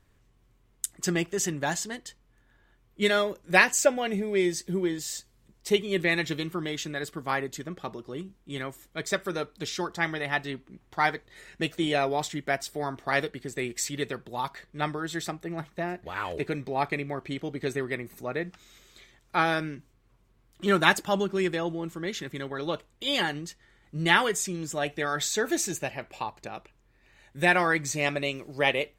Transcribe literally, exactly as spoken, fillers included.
to make this investment, you know, that's someone who is, who is taking advantage of information that is provided to them publicly, you know, f- except for the, the short time where they had to private make the uh, Wall Street Bets forum private because they exceeded their block numbers or something like that. Wow. They couldn't block any more people because they were getting flooded. Um, you know, that's publicly available information if you know where to look. And now it seems like there are services that have popped up that are examining Reddit